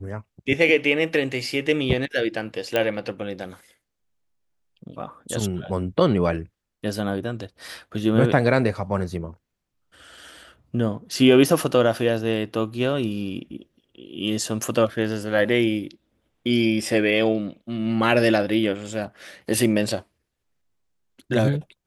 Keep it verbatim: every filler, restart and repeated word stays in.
Mira. Dice que tiene treinta y siete millones de habitantes, la área metropolitana. Wow, ya Es son, un montón igual. ya son habitantes. Pues yo No es me... tan grande Japón encima. No, sí, yo he visto fotografías de Tokio y, y son fotografías desde el aire y, y se ve un, un mar de ladrillos, o sea, es inmensa, la Ujú. verdad.